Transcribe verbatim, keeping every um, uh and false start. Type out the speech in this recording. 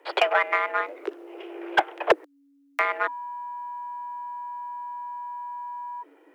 Two one nine one. Nine one.